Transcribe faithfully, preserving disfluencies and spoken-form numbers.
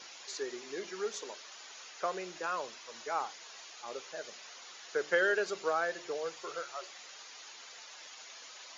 city, New Jerusalem, coming down from God out of heaven, prepared as a bride adorned for her husband.